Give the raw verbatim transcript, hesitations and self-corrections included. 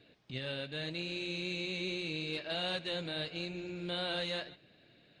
يا بني آدم إما يأتي